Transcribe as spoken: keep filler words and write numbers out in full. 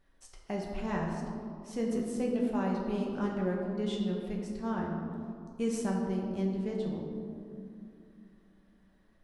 as past, since it signifies being under a condition of fixed time, is something individual.